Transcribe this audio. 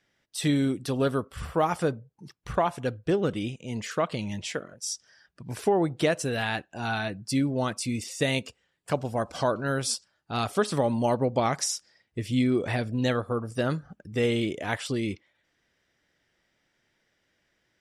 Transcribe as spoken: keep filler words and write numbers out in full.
to deliver profit profitability in trucking insurance. But before we get to that, I uh, do want to thank a couple of our partners. Uh, first of all, Marblebox. If you have never heard of them, they actually